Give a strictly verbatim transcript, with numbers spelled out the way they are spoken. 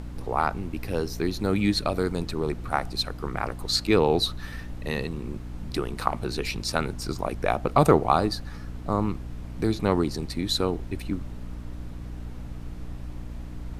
the Latin because there's no use other than to really practice our grammatical skills in doing composition sentences like that. But otherwise, um, there's no reason to. So if you